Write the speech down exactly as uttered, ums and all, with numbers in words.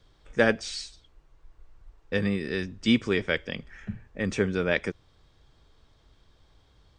that's and it is deeply affecting in terms of that. Cause